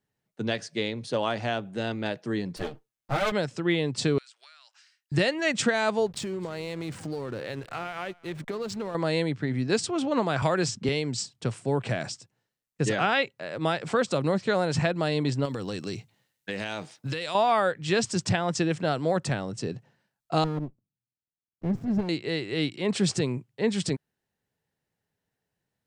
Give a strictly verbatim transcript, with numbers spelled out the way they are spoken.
the next game. So I have them at three and two. I have them at three and two as well. Then they traveled to Miami, Florida. And I, I if you go listen to our Miami preview, this was one of my hardest games to forecast. Because yeah. I, my first off, North Carolina's had Miami's number lately. They have. They are just as talented, if not more talented. Um, this is a, a, a interesting, interesting.